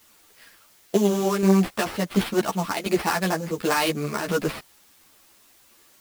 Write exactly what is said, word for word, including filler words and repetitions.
Und das schätze ich, wird auch noch einige Tage lang so bleiben. Also das